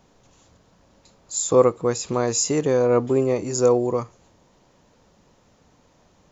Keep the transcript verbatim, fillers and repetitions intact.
сорок восьмая серия рабыня изаура